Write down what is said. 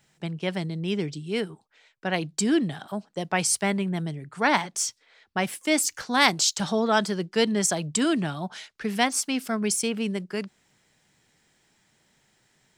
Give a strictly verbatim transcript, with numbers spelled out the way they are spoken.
been given, and neither do you. But I do know that by spending them in regret, my fist clenched to hold on to the goodness I do know prevents me from receiving the good